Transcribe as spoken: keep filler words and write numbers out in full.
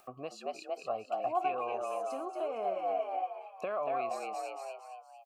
this week, like, I feel stupid. There are always